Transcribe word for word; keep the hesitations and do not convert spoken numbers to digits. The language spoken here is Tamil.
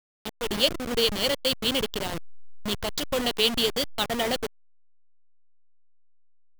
இப்படியே உன்னுடைய நேரத்தை வீணடிக்கிறாய். நீ கற்றுக்கொள்ள வேண்டியது கடலளவு.